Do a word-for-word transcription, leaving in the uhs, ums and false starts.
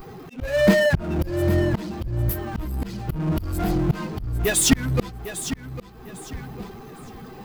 Yes, you go. Yes, you go. Yes, you go.